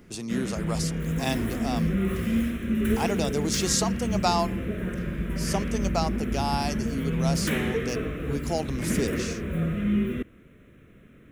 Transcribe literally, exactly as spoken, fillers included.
and years I wrestled, and um, I don't know, there was just something about something about the guy that you would wrestle that we called him a fish.